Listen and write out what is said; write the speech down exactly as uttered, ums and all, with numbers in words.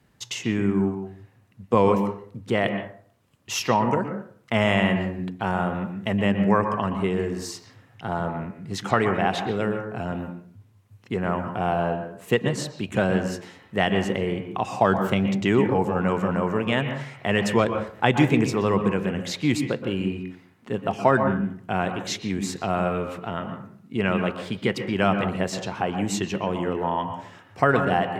to both get stronger and um, and then work on his um, his cardiovascular um, you know uh, fitness, because that is a, a hard thing to do over and over and over again. And it's what I do think is a little bit of an excuse, but the the, the hardened uh, excuse of um, you know like he gets beat up and he has such a high usage all year long. Part of that